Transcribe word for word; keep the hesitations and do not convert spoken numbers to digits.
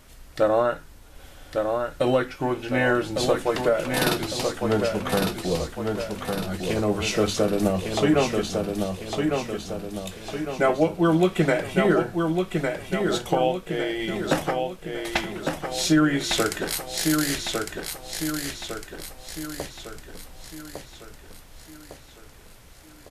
that aren't that aren't electrical engineers and stuff like that. It's like conventional current flow. Conventional current. I can't overstress that enough. So you don't stress that enough. So you don't stress that enough. So you don't. Now what we're looking at here, we're looking at here is called a is called a series circuit. Series circuit. Series circuit. Series circuit. Series circuit.